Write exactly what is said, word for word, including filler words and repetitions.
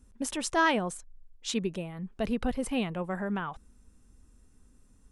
"Mister Styles," she began, but he put his hand over her mouth.